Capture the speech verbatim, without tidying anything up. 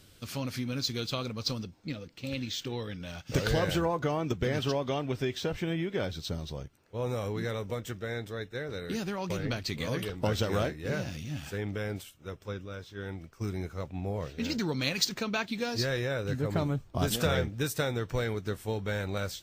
the phone a few minutes ago talking about some of the, you know, the candy store and uh, the clubs yeah. are all gone, the bands are all gone, with the exception of you guys. It sounds like. Well, no, we got a bunch of bands right there that are yeah, they're all playing. getting back together. Getting back oh, is that together. right? Yeah. yeah, yeah. Same bands that played last year, including a couple more. Did yeah. you get the Romantics to come back, you guys? Yeah, yeah, they're, they're coming. coming. This oh, time, great. this time they're playing with their full band. Last